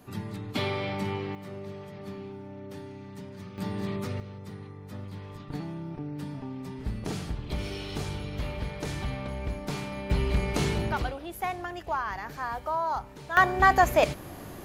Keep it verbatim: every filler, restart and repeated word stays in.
กลับมาดูที่เส้นบ้างดีกว่านะคะก็น่าจะเสร็จ